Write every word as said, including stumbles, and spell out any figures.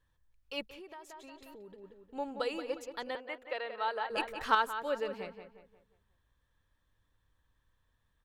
ਇੱਥੇ ਦਾ street food Mumbai ਵਿੱਚ ਅਨੰਦਿਤ ਕਰਨ ਵਾਲਾ ਇੱਕ ਖ਼ਾਸ ਭੋਜਨ ਹੈ।